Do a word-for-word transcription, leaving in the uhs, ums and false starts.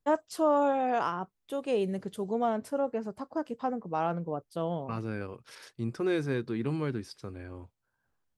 지하철 앞쪽에 있는 그 조그마한 트럭에서 타코야키 파는 거 말하는 거 맞죠? 맞아요. 인터넷에도 이런 말도 있었잖아요.